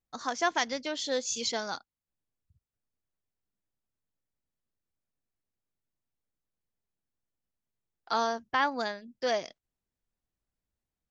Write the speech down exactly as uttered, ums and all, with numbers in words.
好像反正就是牺牲了。呃，斑纹，对。